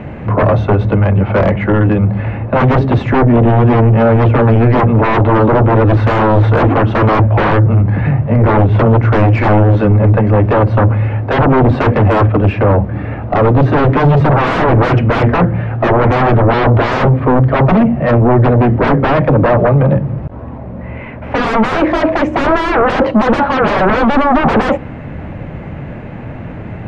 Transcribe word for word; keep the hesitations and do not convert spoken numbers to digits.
processed and manufactured and, and I guess distributed, and, and I guess remember you get involved in a little bit of the sales efforts on that part and, and go to some of the trade shows and, and things like that. So that'll be the second half of the show. Uh, but this is Business and Hardware with Reg Baker. Uh, we're now with the Wild Dog Food Company, and we're going to be right back in about one minute. For a very healthy summer, Reg Baker,